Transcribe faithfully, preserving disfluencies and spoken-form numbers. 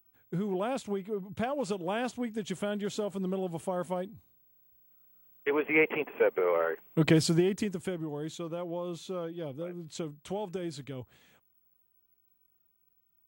who last week, Pat, was it last week that you found yourself in the middle of a firefight? It was the eighteenth of February. Okay, so the eighteenth of February, so that was, uh, yeah, that, so twelve days ago.